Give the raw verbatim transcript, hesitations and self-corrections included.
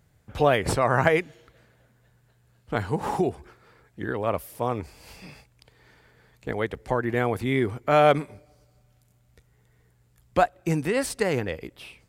place, all right? Like, ooh, you're a lot of fun. Can't wait to party down with you. Um, but in this day and age,